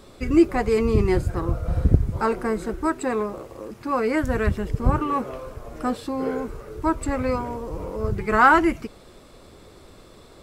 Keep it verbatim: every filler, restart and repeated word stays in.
Nikad je nije nestalo, ali kad se počelo, to jezero je se stvorilo, kad su počeli odgraditi.